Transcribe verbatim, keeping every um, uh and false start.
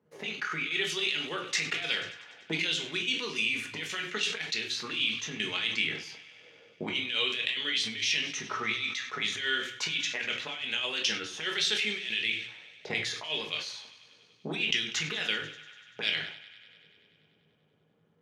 think creatively, and work together because we believe different perspectives lead to new ideas. We know that Emory's mission to create, preserve, teach, and apply knowledge in the service of humanity takes all of us. We do together better.